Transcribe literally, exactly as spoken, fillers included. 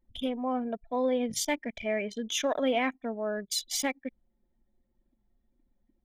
became one of Napoleon's secretaries, and shortly afterwards, secretary